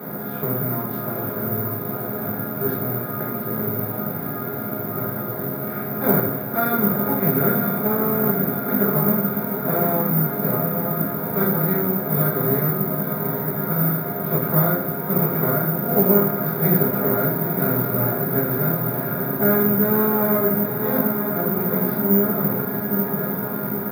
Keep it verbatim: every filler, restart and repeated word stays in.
sorting out stuff and listening to things. Anyway, um, hope you enjoyed it. Uh, make a comment. Um, you know, like the video, I like the video. Uh, subscribe, unsubscribe, or stay subscribed, as uh, better said. And, uh, yeah, I will see you around.